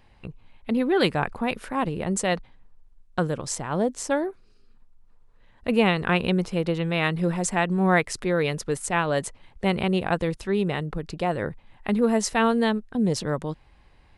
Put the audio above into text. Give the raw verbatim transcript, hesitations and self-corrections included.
and he really got quite fratty and said, "A little salad, sir?" Again, I imitated a man who has had more experience with salads than any other three men put together, and who has found them a miserable